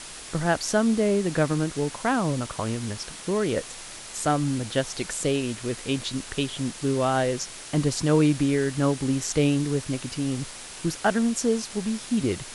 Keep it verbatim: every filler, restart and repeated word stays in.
Perhaps someday the government will crown a columnist laureate, some majestic sage with ancient patient blue eyes and a snowy beard nobly stained with nicotine, whose utterances will be heeded